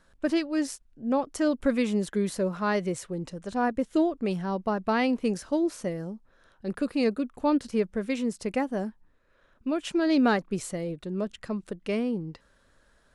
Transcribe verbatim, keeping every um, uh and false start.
But it was not till provisions grew so high this winter that I bethought me how by buying things wholesale and cooking a good quantity of provisions together, much money might be saved and much comfort gained.